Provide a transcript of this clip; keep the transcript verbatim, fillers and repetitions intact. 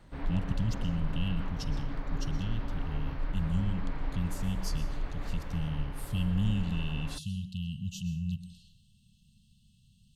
Вот потому что реально куча дат, куча дат, э, имен, концепций, каких-то фамилий, и все это очень